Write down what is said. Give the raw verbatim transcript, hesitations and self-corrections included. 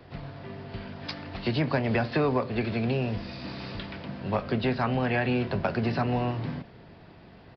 Cici bukannya biasa buat kerja-kerja gini. Buat kerja sama hari-hari, tempat kerja sama.